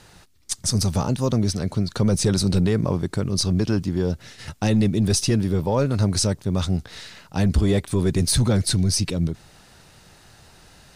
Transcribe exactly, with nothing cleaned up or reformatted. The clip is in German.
Das ist unsere Verantwortung. Wir sind ein kommerzielles Unternehmen, aber wir können unsere Mittel, die wir einnehmen, investieren, wie wir wollen und haben gesagt, wir machen ein Projekt, wo wir den Zugang zur Musik ermöglichen.